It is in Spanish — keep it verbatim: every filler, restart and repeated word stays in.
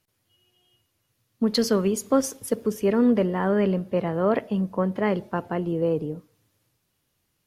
Muchos obispos se pusieron del lado del emperador en contra del papa Liberio.